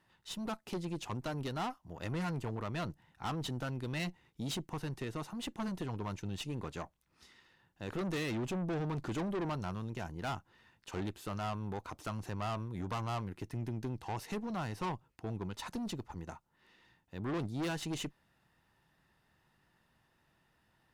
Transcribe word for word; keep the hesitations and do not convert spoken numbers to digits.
심각해지기 전 단계나 뭐 애매한 경우라면 암 진단금의 이십 퍼센트에서 삼십 퍼센트 정도만 주는 식인 거죠. 그런데 요즘 보험은 그 정도로만 나누는 게 아니라 전립선암, 뭐 갑상샘암, 유방암 이렇게 등등등 더 세분화해서 보험금을 차등 지급합니다. 물론 이해하시기 쉽